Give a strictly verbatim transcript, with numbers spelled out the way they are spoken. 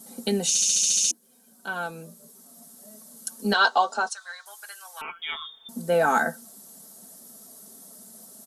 in the sh, um, not all costs are variable, but in the long, they are.